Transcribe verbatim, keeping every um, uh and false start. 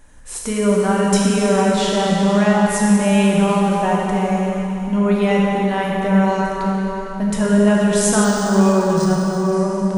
Still not a tear I shed, nor answer made all of that day, nor yet the night thereafter, until another sun rose on the world.